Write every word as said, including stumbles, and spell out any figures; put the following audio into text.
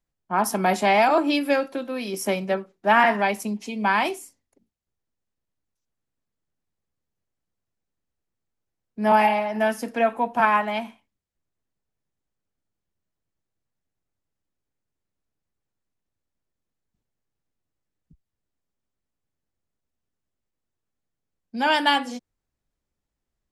Nossa, mas já é horrível tudo isso. Ainda ah, vai sentir mais? Não é, não se preocupar, né? Não é nada de